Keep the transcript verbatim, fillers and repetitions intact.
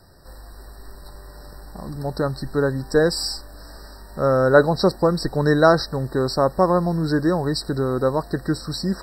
Augmenter un petit peu la vitesse. Euh, la grande chose, le problème, c'est qu'on est lâche, donc euh, ça va pas vraiment nous aider. On risque d'avoir quelques soucis.